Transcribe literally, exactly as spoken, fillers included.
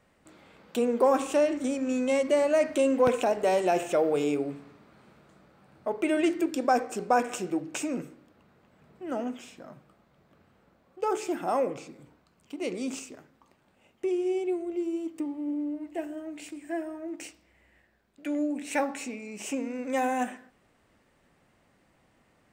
Quem gosta de mim é dela, quem gosta dela sou eu. É o pirulito que bate, bate do Kim. Nossa. Doce House. Que delícia. Pirulito, Doce House do Salsichinha.